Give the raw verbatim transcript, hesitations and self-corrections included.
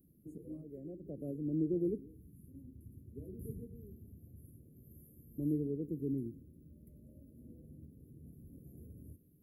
वहाँ गए ना तो पापा से मम्मी को बोले, मम्मी को बोले तो क्यों नहीं गई।